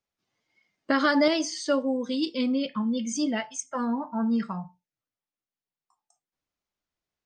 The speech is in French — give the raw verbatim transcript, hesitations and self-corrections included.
Baranei Sorouri est né en exil à Ispahan en Iran.